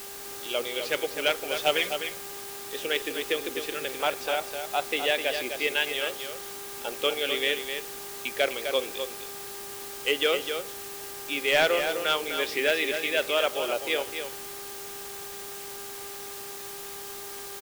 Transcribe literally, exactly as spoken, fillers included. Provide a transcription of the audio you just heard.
La Universidad Popular, como saben, es una institución que pusieron en marcha hace ya casi cien años Antonio Oliver y Carmen Conde. Ellos idearon una universidad dirigida a toda la población